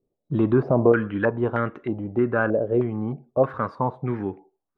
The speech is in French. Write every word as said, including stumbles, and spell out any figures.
Les deux symboles du labyrinthe et du dédale réunis offrent un sens nouveau.